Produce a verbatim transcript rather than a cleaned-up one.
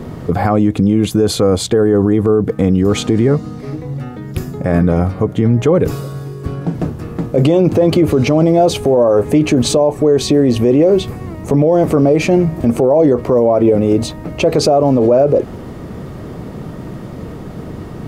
of how you can use this uh, stereo reverb in your studio, and uh, hope you enjoyed it. Again, thank you for joining us for our featured software series videos. For more information and for all your pro audio needs, check us out on the web at